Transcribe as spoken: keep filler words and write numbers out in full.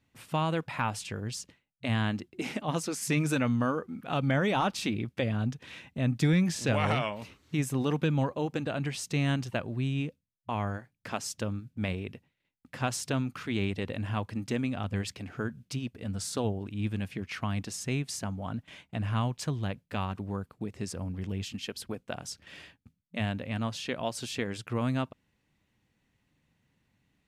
father pastors and also sings in a, mer- a mariachi band. And doing so, wow. he's a little bit more open to understand that we are custom made, custom created, and how condemning others can hurt deep in the soul, even if you're trying to save someone, and how to let God work with his own relationships with us. And Anna also shares, growing up,